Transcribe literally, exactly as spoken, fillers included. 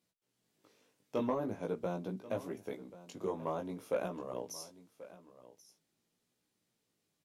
The miner had abandoned everything to go mining for emeralds.